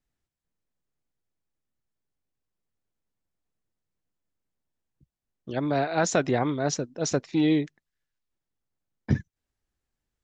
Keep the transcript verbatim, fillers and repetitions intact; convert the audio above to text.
يا عم اسد، يا عم اسد، اسد في ايه؟